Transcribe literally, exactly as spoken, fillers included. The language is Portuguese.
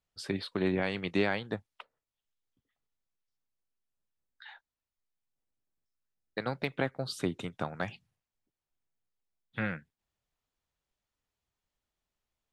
Você escolheria a A M D ainda? Você não tem preconceito, então, né? Hum,